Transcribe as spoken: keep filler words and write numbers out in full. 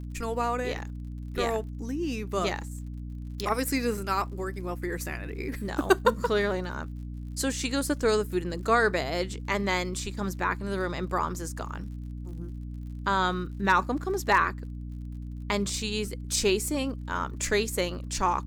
about it. Yeah. Girl, yeah. leave. Yes. yes. Obviously, this is not working well for your sanity. No, clearly not. So she goes to throw the food in the garbage, and then she comes back into the room, and Brahms is gone. Mm-hmm. Um, Malcolm comes back, and she's chasing, um, tracing chalk